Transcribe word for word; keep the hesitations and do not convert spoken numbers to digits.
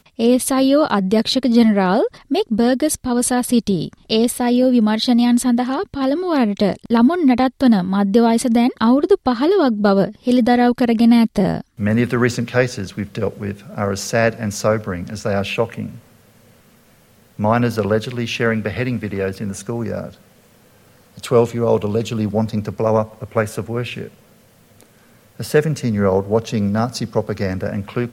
ඒ S අයි ඕ අධ්‍යක්ෂක general මෙක් බර්ගස් පවසා සිටී. ඒ S අයි ඕ විමර්ශනයන් සඳහා පළමු වරට ළමුන් නඩත්වන මධ්‍ය වයස දැන් අවුරුදු පහළොවක් බව හෙළිදරව් කරගෙන ඇත. Many of the recent cases we've dealt with are as sad and sobering as they are shocking. Minors allegedly sharing beheading videos in the schoolyard. A twelve-year-old allegedly wanting to blow up a place of worship. A seventeen-year-old watching Nazi propaganda and Ku